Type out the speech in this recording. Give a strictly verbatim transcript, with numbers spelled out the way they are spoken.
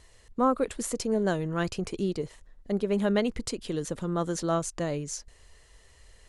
Margaret was sitting alone writing to Edith and giving her many particulars of her mother's last days.